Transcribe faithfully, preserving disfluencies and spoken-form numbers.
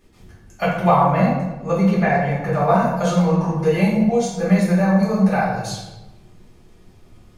Actualment, la Viquipèdia en català és en el grup de llengües de més de deu mil entrades.